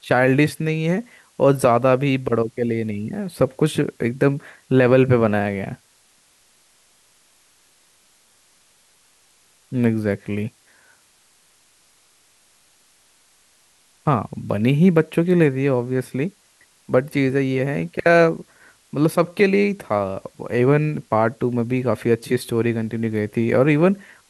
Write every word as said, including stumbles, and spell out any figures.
Childish नहीं है और ज़्यादा भी बड़ों के लिए नहीं है, सब कुछ एकदम लेवल पे बनाया गया है। एग्जैक्टली। हाँ, बनी ही बच्चों के लिए थी ऑब्वियसली। बट चीज़ें ये है क्या, मतलब सबके लिए ही था। इवन पार्ट टू में भी काफ़ी अच्छी स्टोरी कंटिन्यू गई थी, और इवन